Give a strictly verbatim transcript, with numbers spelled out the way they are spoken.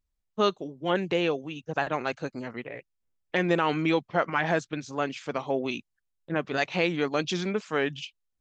cook one day a week because I don't like cooking every day. And then I'll meal prep my husband's lunch for the whole week. And I'll be like, hey, your lunch is in the fridge.